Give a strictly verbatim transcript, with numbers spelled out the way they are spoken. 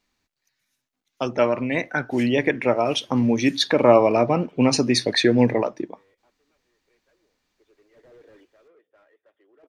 El taverner acollia aquests regals amb mugits que revelaven una satisfacció molt relativa.